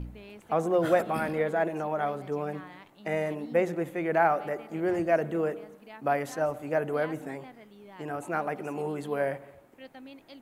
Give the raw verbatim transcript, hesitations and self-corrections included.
I was a little wet behind the ears. I didn't know what I was doing, and basically figured out that you really got to do it by yourself. You got to do everything. You know, it's not like in the movies where